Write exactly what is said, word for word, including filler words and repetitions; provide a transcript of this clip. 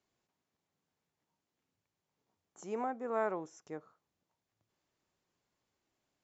тима белорусских